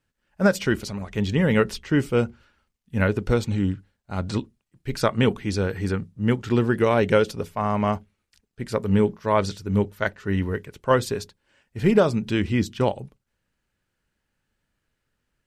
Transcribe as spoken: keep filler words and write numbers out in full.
And that's true for something like engineering, or it's true for, you know, the person who uh, del- picks up milk. He's a he's a milk delivery guy. He goes to the farmer, picks up the milk, drives it to the milk factory where it gets processed. If he doesn't do his job,